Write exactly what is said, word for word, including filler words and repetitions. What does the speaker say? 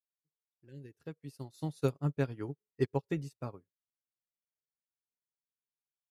L'un des très puissants censeurs impériaux est porté disparu.